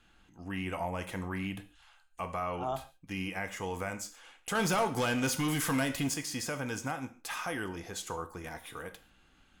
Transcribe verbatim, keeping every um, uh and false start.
read all I can read about uh-huh. the actual events. Turns out, Glenn, this movie from nineteen sixty-seven is not entirely historically accurate.